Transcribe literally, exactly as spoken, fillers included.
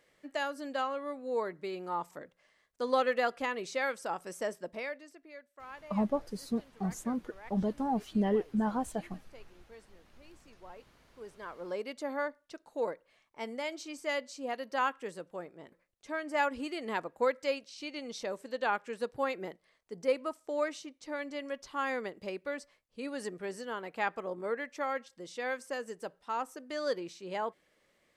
one thousand dollars reward being offered. The Lauderdale County Sheriff's Office says the pair disappeared Friday. Remporte son en simple en battant en finale Mara Safin, who is not related to her, to court. And then she said she had a doctor's appointment. Turns out he didn't have a court date. She didn't show for the doctor's appointment. The day before she turned in retirement papers, he was in prison on a capital murder charge. The sheriff says it's a possibility she helped.